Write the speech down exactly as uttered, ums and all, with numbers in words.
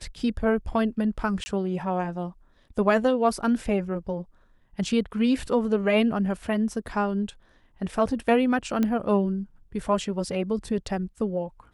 to keep her appointment punctually, however. The weather was unfavourable, and she had grieved over the rain on her friend's account, and felt it very much on her own, before she was able to attempt the walk.